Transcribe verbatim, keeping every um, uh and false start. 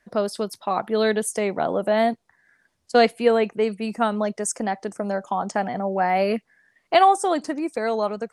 post what's popular to stay relevant. So I feel like they've become like disconnected from their content in a way. And also, like, to be fair, a lot of the